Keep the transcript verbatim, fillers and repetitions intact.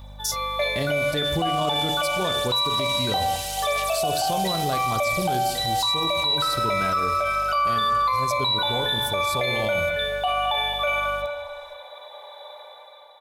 and they're putting out a good squad. What's the big deal? So if someone like Mats Hummels, who's so close to the matter and has been with Dortmund for so long,